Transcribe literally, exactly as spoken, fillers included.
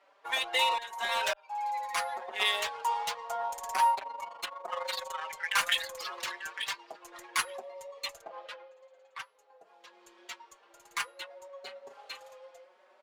Everything is out of yeah.